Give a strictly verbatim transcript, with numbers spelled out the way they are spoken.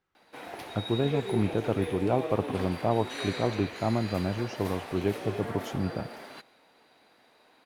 Acudeix al Comitè Territorial per presentar o explicar els dictàmens emesos sobre els projectes de proximitat.